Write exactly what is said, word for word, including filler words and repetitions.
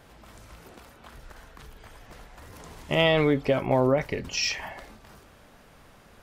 And we've got more wreckage.